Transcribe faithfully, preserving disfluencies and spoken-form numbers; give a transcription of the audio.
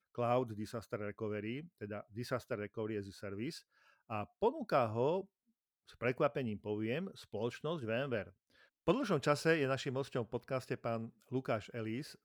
Cloud Disaster Recovery, teda Disaster Recovery as a Service, a ponúka ho, s prekvapením poviem, spoločnosť VMware. Po dlhšom čase je naším hosťom v podcaste pán Lukáš Elís,